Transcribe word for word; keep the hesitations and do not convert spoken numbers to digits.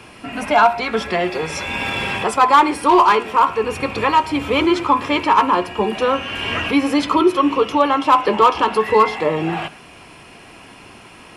dass der AfD bestellt ist. Das war gar nicht so einfach, denn es gibt relativ wenig konkrete Anhaltspunkte, wie sie sich Kunst- und Kulturlandschaft in Deutschland so vorstellen.